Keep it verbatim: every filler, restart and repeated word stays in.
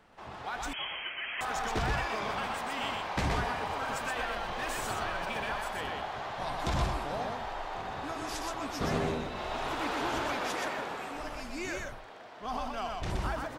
Watch it. Just go at it with high speed. Might have to first stay on this side of being outstayed. Oh, come on, Paul. You know, you should let me train. You'll be cruiserweight champion in like a year. Oh, no. I've